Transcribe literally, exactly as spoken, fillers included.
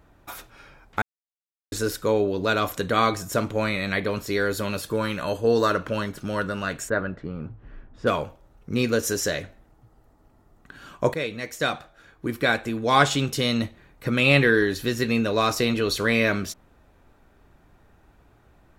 Francisco will let off the dogs at some point, and I don't see Arizona scoring a whole lot of points, more than like seventeen. So, needless to say. Okay, next up, we've got the Washington Commanders visiting the Los Angeles Rams.